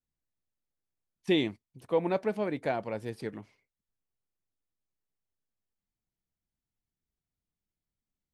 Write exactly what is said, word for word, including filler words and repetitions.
Sí, como una prefabricada, por así decirlo.